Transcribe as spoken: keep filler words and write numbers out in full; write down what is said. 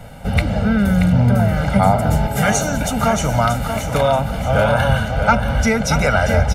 嗯，对啊。好，还是住高雄吗？对啊。啊，今天几点来的？